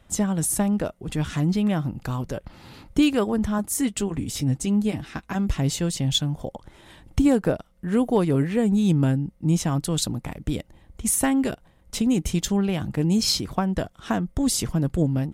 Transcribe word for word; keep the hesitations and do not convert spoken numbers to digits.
加了三个我觉得含金量很高的。第一个问他自助旅行的经验和安排休闲生活，第二个如果有任意门你想要做什么改变，第三个请你提出两个你喜欢的和不喜欢的部门